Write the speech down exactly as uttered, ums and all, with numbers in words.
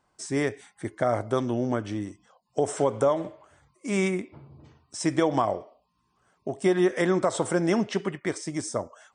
ficar dando uma de o fodão e se deu mal. Porque ele, ele não está sofrendo nenhum tipo de perseguição.